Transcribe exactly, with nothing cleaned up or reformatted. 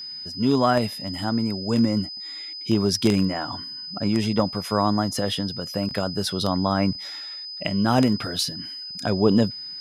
his new life and how many women he was getting now. I usually don't prefer online sessions, but thank God this was online and not in person. I wouldn't have